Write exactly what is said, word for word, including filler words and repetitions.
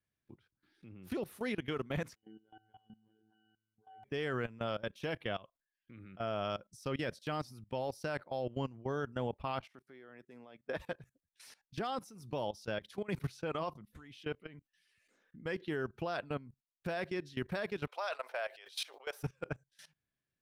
mm-hmm. feel free to go to Manscaped there and uh, at checkout. Mm-hmm. Uh, so yeah, it's Johnson's Ball Sack, all one word, no apostrophe or anything like that. Johnson's Ball Sack, twenty percent off and free shipping. Make your platinum package, your package a platinum package with